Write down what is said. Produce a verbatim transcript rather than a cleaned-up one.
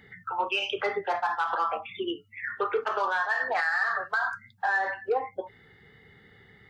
kemudian kita juga tanpa proteksi. Untuk penularannya memang uh, dia